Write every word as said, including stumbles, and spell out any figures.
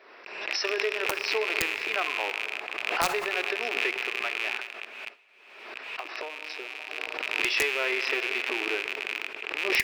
Se vedevano persone che fino a mo' avevano tenuto per mangiare. Alfonso diceva ai servitori: